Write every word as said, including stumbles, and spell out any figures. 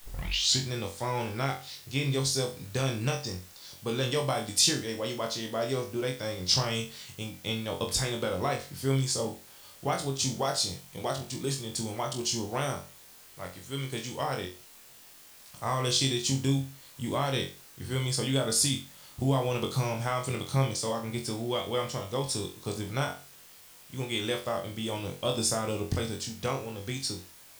sitting in the phone and not getting yourself done nothing, but letting your body deteriorate while you watch everybody else do their thing and train and, and you know, obtain a better life. You feel me? So watch what you watching and watch what you listening to and watch what you around. Like, you feel me? Because you are that. All that shit that you do, you are that. You feel me? So you got to see who I want to become, how I'm finna become it, so I can get to who I, where I'm trying to go to. Because if not, you're going to get left out and be on the other side of the place that you don't want to be to.